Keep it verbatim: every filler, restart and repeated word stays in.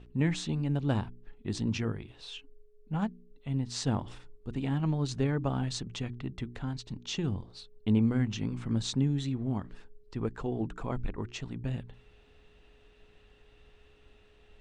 Nursing in the lap is injurious, not in itself, but the animal is thereby subjected to constant chills in emerging from a snoozy warmth to a cold carpet or chilly bed.